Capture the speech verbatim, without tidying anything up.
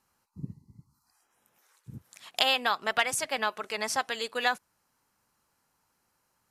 Eh, no, me parece que no, porque en esa película